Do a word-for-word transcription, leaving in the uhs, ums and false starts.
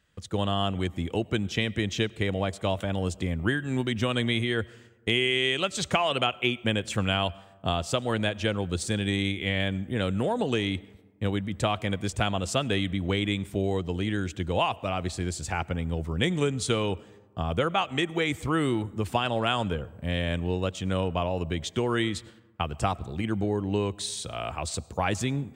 what's going on with the Open Championship. K M O X golf analyst Dan Reardon will be joining me here. Uh, let's just call it about eight minutes from now, uh, somewhere in that general vicinity. And, you know, normally, you know, we'd be talking at this time on a Sunday, you'd be waiting for the leaders to go off. But obviously this is happening over in England. So uh, they're about midway through the final round there. And we'll let you know about all the big stories, how the top of the leaderboard looks, uh, how surprising